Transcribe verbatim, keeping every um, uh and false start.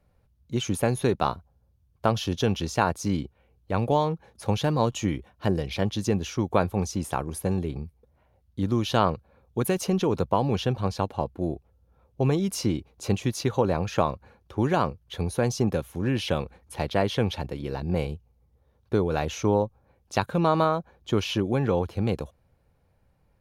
也许三岁吧。当时正值夏季，阳光从山毛榉和冷杉之间的树冠缝隙洒入森林。一路上，我在牵着我的保姆身旁小跑步，我们一起前去气候凉爽、土壤呈酸性的福日省采摘盛产的野蓝莓。对我来说，夹克妈妈就是温柔甜美的